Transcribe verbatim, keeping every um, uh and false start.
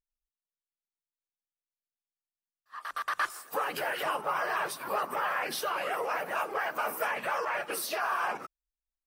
Breaking out my lips, a brain, so you wake up with a finger in the sky.